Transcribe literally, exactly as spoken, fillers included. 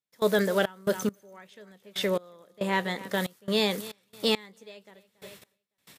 told them that what I'm looking for. I showed them the picture. Well, they haven't got anything in. And today I got a